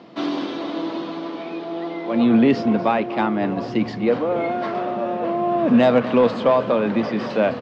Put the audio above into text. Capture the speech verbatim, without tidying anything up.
When you listen, the bike come and six gear, never close throttle. This is uh,